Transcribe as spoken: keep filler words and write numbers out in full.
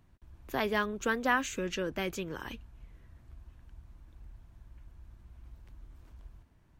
再将专家学者带进来。